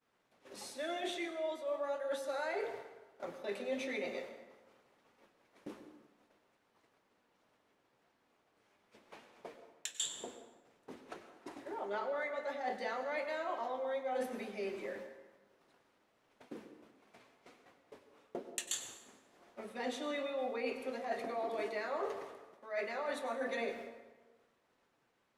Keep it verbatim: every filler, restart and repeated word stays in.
As soon as she rolls over onto her side, I'm clicking and treating it. Girl, I'm not worrying about the head down right now. All I'm worrying about is the behavior. Eventually we will wait for the head to go all the way down. Right now I just want her getting